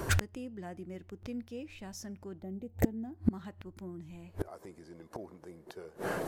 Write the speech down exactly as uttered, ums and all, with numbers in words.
राष्ट्रपति Vladimir Putin के शासन को दंडित करना महत्वपूर्ण है। I think is an important thing to